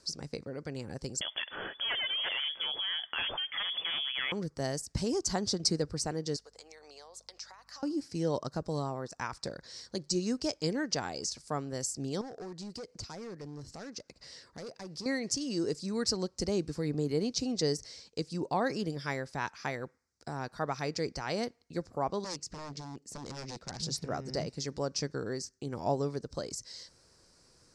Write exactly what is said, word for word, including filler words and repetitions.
is my favorite banana things. With this, pay attention to the percentages within your meals and track how you feel a couple of hours after. Like, do you get energized from this meal or do you get tired and lethargic, right? I guarantee you, if you were to look today before you made any changes, if you are eating higher fat, higher uh, carbohydrate diet, you're probably experiencing some energy crashes throughout the day because your blood sugar is, you know, all over the place.